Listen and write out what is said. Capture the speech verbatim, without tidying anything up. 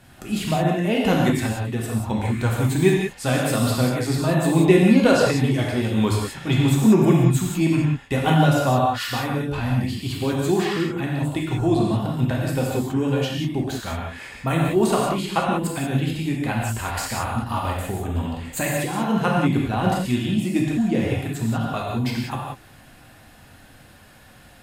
ich meinen Eltern gezeigt, wie das am Computer funktioniert. Seit Samstag ist es mein Sohn, der mir das Handy erklären muss. Und ich muss unumwunden zugeben, der Anlass war schweinepeinlich. Ich wollte so schön einen auf dicke Hose machen und dann ist das so glorreich in die Buchs gegangen. Mein Großer und ich hatten uns eine richtige Ganztagsgartenarbeit vorgenommen. Seit Jahren hatten wir geplant, die riesige Thuja-Hecke zum Nachbargrundstück ab